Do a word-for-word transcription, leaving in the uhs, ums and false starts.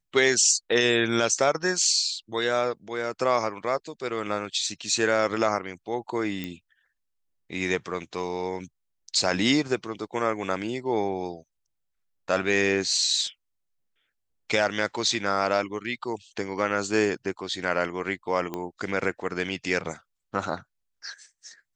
Pues eh, en las tardes voy a, voy a trabajar un rato, pero en la noche sí quisiera relajarme un poco y, y de pronto salir, de pronto con algún amigo o tal vez quedarme a cocinar algo rico. Tengo ganas de, de cocinar algo rico, algo que me recuerde mi tierra. Ajá.